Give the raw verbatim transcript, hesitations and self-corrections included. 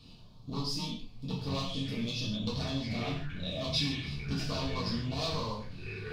we'll see the corrupted remission, and the time is done. Actually, this guy was never